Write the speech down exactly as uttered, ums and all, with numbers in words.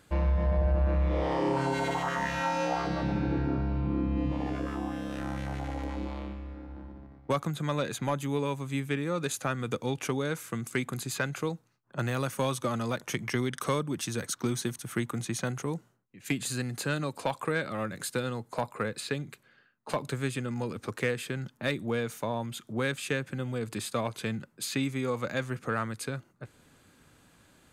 Welcome to my latest module overview video, this time with the Ultrawave from Frequency Central. And the L F O's got an electric Druid code which is exclusive to Frequency Central. It features an internal clock rate or an external clock rate sync, clock division and multiplication, eight waveforms, wave shaping and wave distorting, C V over every parameter,